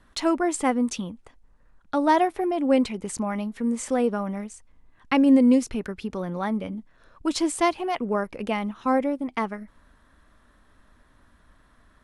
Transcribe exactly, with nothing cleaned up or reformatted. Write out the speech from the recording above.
October seventeenth. A letter for midwinter this morning from the slave owners, I mean the newspaper people in London, which has set him at work again harder than ever.